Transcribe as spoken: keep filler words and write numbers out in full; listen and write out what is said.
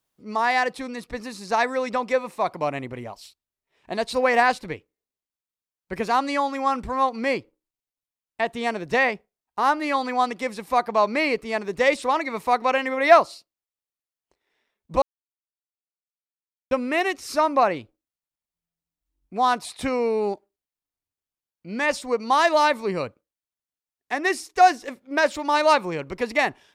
my attitude in this business is I really don't give a fuck about anybody else. And that's the way it has to be. Because I'm the only one promoting me at the end of the day. I'm the only one that gives a fuck about me at the end of the day, so I don't give a fuck about anybody else. But the minute somebody wants to mess with my livelihood, and this does mess with my livelihood, because again,